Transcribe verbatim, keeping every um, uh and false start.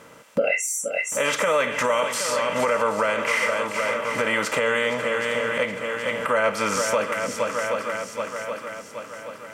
Nice, nice. And it just kind of like drops whatever wrench that he was carrying and, and grabs his like like like